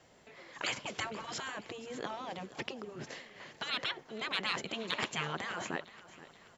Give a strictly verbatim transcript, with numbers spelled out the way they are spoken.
I think it's damn gross ah please oh damn freaking gross no that time then my dad was eating 鸭脚 then I was like